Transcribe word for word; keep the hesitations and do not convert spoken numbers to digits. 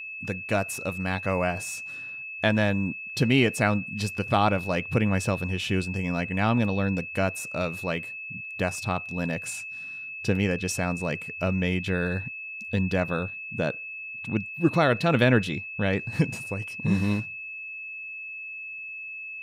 the guts of Mac O S. And then to me, it sounds just the thought of like putting myself in his shoes and thinking like, now I'm going to learn the guts of like desktop Linux. To me, that just sounds like a major endeavor that would require a ton of energy, right? It's like, mm-hmm.